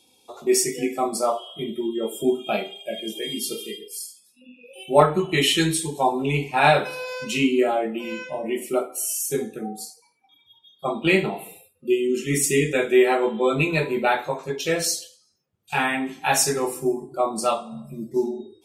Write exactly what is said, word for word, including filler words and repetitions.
basically comes up into your food pipe, that is the esophagus. What do patients who commonly have G E R D or reflux symptoms complain of? They usually say that they have a burning at the back of the chest and acid or food comes up into